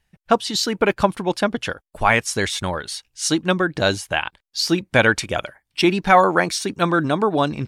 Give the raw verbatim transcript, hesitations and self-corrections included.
Helps you sleep at a comfortable temperature, quiets their snores. Sleep Number does that. Sleep better together. J D Power ranks Sleep Number number one in